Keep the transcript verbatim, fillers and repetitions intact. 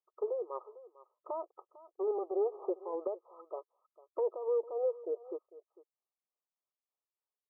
Климов, как немудрейший солдатишка, полковую комиссию чистит.